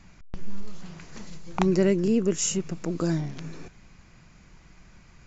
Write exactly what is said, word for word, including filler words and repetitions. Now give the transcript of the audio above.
недорогие большие попугаи